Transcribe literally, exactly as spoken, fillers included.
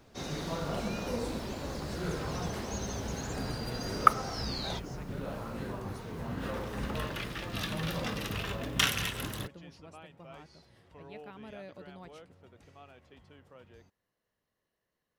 Тому що вас так багато. А є камери одиночки.